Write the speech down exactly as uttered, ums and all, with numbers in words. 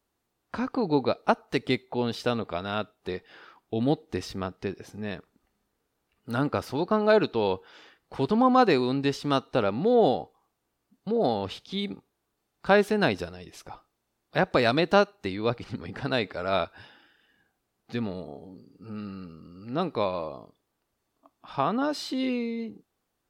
覚悟があって結婚したのかなって思ってしまってですね。なんかそう考えると、子供まで産んでしまったらもう、もう引き返せないじゃないですか。やっぱやめたっていうわけにもいかないから、でも、うん、なんか、話